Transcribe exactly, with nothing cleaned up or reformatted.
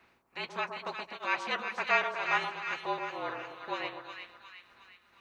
De hecho, hace poquito, ayer me sacaron a más de Coco por